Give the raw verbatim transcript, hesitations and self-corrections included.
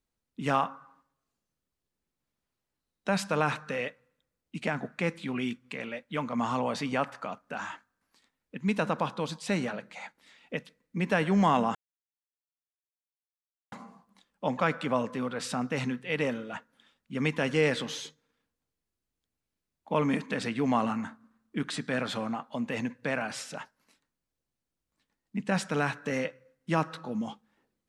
Ja tästä lähtee ikään kuin ketju liikkeelle, jonka mä haluaisin jatkaa tähän. Että mitä tapahtuu sitten sen jälkeen? Että mitä Jumala on kaikkivaltiudessaan tehnyt edellä ja mitä Jeesus, kolmiyhteisen Jumalan yksi persoona, on tehnyt perässä. Niin tästä lähtee jatkumo,